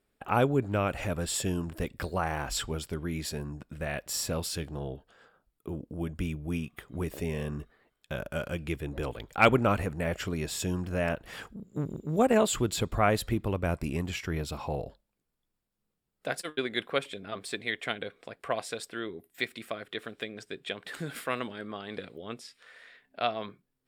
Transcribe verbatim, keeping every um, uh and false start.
I would not have assumed that glass was the reason that cell signal would be weak within a, a given building. I would not have naturally assumed that. What else would surprise people about the industry as a whole? That's a really good question. I'm sitting here trying to like process through fifty-five different things that jumped to the front of my mind at once. Um,